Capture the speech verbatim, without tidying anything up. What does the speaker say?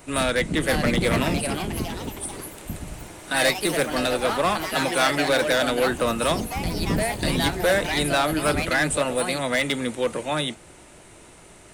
நம்ம rectify பண்ணிக்கிறணும். Rectify பண்ணதுக்கப்புறம் நமக்கு ஆம்பிளிஃபயர் தேவையான வோல்ட் வந்துடும். இப்போ இந்த ஆம்பிளிஃபயர் டிரான்ஸ்ஃபார்மர் பார்த்தீங்கன்னா வைண்டிங் பண்ணி போட்டிருக்கோம்.